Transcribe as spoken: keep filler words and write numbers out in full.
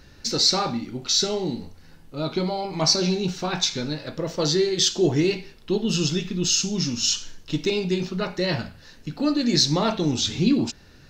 Você sabe o que são, que é uma massagem linfática, né? É para fazer escorrer todos os líquidos sujos que tem dentro da terra. E quando eles matam os rios,